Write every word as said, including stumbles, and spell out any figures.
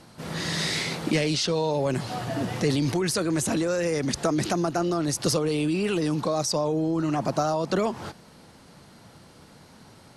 Y ahí yo, bueno, del impulso que me salió de me, está, me están matando, necesito sobrevivir, le di un codazo a uno, una patada a otro.